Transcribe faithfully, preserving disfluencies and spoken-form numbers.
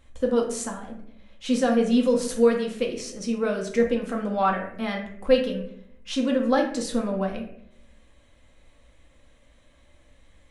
to the boat's side. She saw his evil, swarthy face as he rose, dripping from the water, and, quaking, she would have liked to swim away.